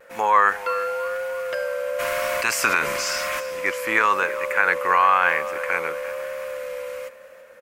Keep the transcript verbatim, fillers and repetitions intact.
more dissonance. You could feel that it kind of grinds, it kind of